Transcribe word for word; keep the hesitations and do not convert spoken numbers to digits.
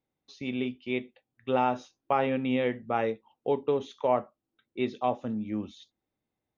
Borosilicate glass pioneered by Otto Scott is often used.